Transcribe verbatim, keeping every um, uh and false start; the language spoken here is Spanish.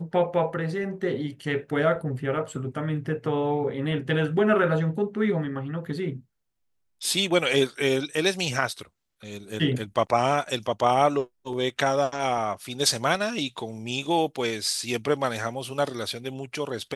papá presente y que pueda confiar absolutamente todo en él. ¿Tenés buena relación con tu hijo? Me imagino que sí. Sí, bueno, él, él- él es mi hijastro. El, el- Sí. el papá, el papá lo, lo ve cada fin de semana y conmigo pues siempre manejamos una relación de mucho respeto.